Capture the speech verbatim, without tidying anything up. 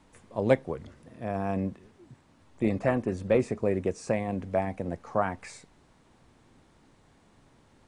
a liquid, and the intent is basically to get sand back in the cracks